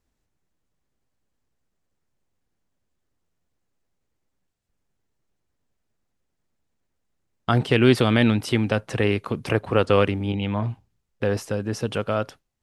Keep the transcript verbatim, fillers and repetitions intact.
Anche lui, secondo me, in un team da tre, co- tre curatori minimo. Deve stare, deve essere giocato.